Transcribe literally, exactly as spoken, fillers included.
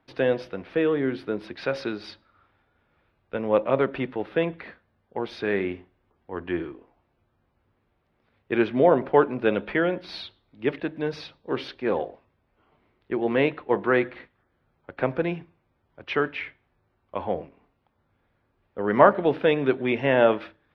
circumstance, then failures, then successes, then what other people think or say or do. It is more important than appearance, giftedness, or skill. It will make or break a company, a church, a home. The remarkable thing that we have